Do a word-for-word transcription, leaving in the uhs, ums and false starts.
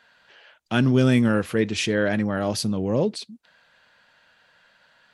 unwilling or afraid to share anywhere else in the world.